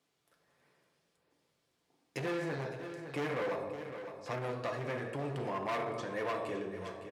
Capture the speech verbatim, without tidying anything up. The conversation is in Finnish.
Edellisellä kerralla saimme ottaa hivenen tuntumaan Markuksen evankeliumia